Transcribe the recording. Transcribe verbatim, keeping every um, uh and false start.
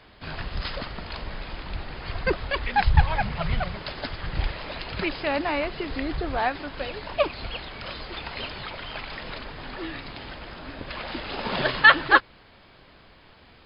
Que schön é esse vídeo, vai pro Facebook.